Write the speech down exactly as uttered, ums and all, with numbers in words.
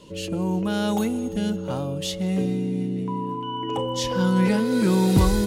手马尾的好些，怅然如梦。